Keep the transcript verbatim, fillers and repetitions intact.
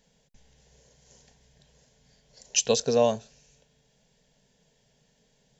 что сказала